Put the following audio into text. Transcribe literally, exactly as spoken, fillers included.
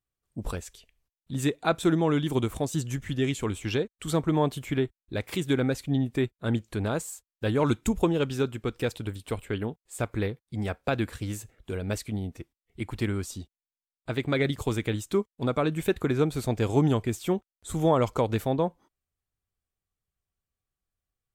Ou presque. Lisez absolument le livre de Francis Dupuy-Derry sur le sujet, tout simplement intitulé « La crise de la masculinité, un mythe tenace ». D'ailleurs, le tout premier épisode du podcast de Victor Tuaillon s'appelait « Il n'y a pas de crise de la masculinité ». Écoutez-le aussi. Avec Magali Crozet-Calisto, on a parlé du fait que les hommes se sentaient remis en question, souvent à leur corps défendant,